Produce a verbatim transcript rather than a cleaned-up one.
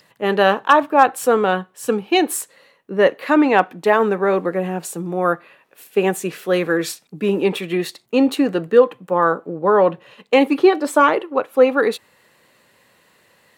And uh, I've got some uh, some hints that coming up down the road, we're going to have some more fancy flavors being introduced into the Built Bar world. And if you can't decide what flavor is